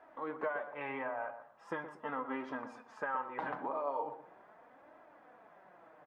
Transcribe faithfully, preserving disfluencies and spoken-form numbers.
We've got a uh, Synth Innovations sound unit. Whoa!